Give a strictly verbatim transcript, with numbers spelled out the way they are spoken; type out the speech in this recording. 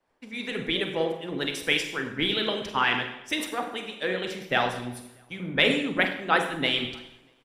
Those of you that have been involved in the Linux space for a really long time, since roughly the early two thousands, you may recognize the name